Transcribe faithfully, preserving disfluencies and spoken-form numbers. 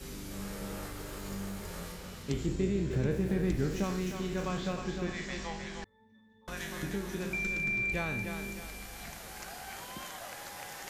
Ekiplerin Karatepe ve Gökçen mevkiinde başlattıkları bütün gel.